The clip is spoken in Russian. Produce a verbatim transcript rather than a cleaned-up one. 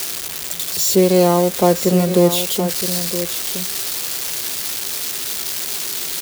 сериал папины дочки